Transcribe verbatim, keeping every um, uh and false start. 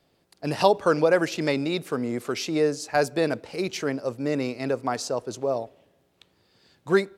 and help her in whatever she may need from you, for she is, has been a patron of many and of myself as well. Greet